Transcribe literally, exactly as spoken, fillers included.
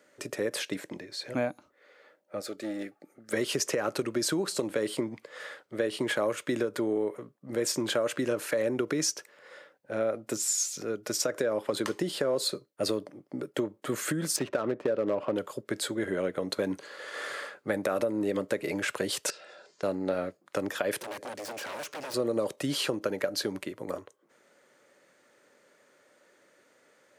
identitätsstiftend ist. Ja. Ja. Also die, welches Theater du besuchst und welchen, welchen Schauspieler du, wessen Schauspieler-Fan du bist, äh, das, das sagt ja auch was über dich aus. Also du, du fühlst dich damit ja dann auch einer Gruppe zugehörig, und wenn, wenn da dann jemand dagegen spricht, dann, äh, dann greift er nicht nur diesen Schauspieler, sondern auch dich und deine ganze Umgebung an.